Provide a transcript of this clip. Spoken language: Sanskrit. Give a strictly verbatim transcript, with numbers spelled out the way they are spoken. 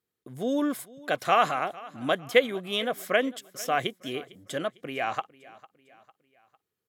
वूल्फ् कथाः मध्ययुगीनफ़्रेञ्च् साहित्ये जनप्रियाः।